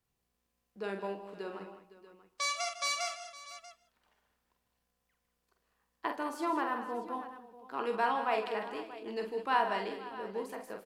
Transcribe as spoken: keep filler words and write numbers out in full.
d'un bon coup de main. Attention, Madame Pompon, quand le ballon va éclater, il ne faut pas avaler le beau saxophone.